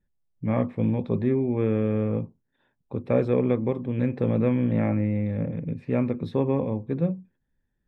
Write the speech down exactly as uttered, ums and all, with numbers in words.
معاك في النقطة دي. وكنت عايز اقول لك برضو ان انت مادام يعني في عندك اصابة او كده،